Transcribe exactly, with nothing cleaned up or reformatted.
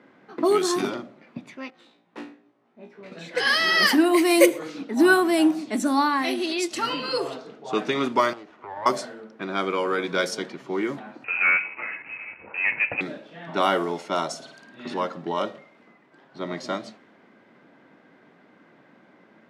Hold on. It's rich. It's moving. It's moving. It's alive. His toe moved. So the thing was buying frogs and have it already dissected for you. Die real fast because lack of blood. Does that make sense?